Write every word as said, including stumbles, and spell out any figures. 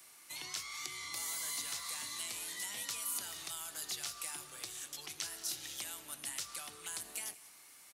멀어져가 왜 우리 마치 영원할 것만 같아